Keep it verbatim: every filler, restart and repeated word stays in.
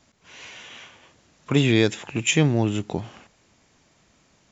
привет включи музыку